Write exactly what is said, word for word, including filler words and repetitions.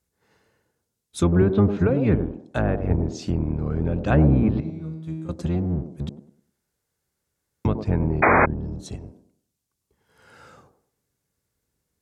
Så bløt som fløyel er hennes kinn, og hun er deilig og tykk og trinn, med små tenner i munnen sin.